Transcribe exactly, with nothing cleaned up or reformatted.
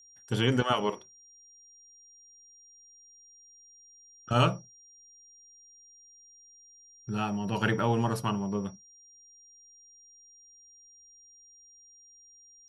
تشغيل دماغ برضه. اه. لا، موضوع غريب، اول مره اسمع عن الموضوع ده.